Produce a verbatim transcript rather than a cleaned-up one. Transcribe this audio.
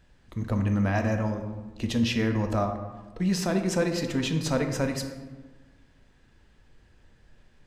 کمرے میں میں رہ رہا ہوں، کچن شیئرڈ ہوتا، تو یہ ساری کی ساری سچویشن، سارے کی ساری